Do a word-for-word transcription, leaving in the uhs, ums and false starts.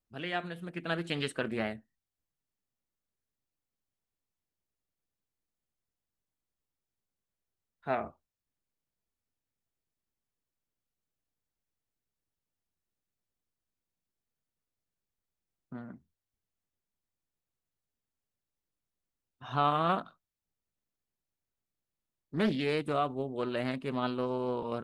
भले ही आपने उसमें कितना भी चेंजेस कर दिया है। हाँ। हम्म। हाँ, नहीं, ये जो आप वो बोल रहे हैं कि मान लो